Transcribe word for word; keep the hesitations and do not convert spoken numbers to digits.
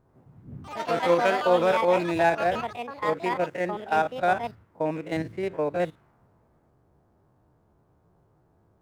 तो total overall मिलाकर चालीस परसेंट आपका कॉम्पिटेंसी फोकस्ड